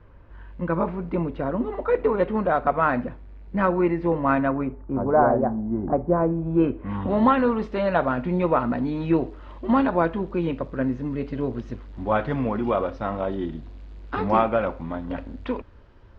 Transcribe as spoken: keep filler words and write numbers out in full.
nga bavudde mu kyalo nga mukadde we yatunda akabanja n'aweereza omwana we e Bulaaya ajayiye omwana olusitayina abantu nnyo bamanyiyo omwana bw'atuuka eyo empapula ne zimuleetera obuzibu bw'ate mwoli bw'abasangayo eri temwagala kumanya